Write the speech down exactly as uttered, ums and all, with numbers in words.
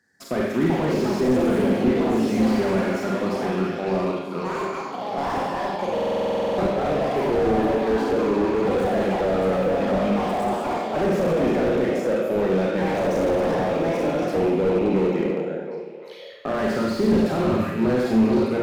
By three point six million people in U C L A and Central Standard poll eligibility. I think somebody's got to take a step forward, and I think that's a lot of sense. So we'll go, we'll go deal with it. All right, so I've seen a ton of lists and